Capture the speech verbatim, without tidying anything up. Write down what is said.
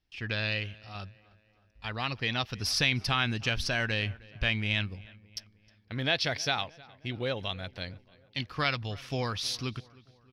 yesterday, uh, ironically enough, at the same time that Jeff Saturday banged the anvil. I mean, that checks out. He wailed on that thing. Incredible force. Luke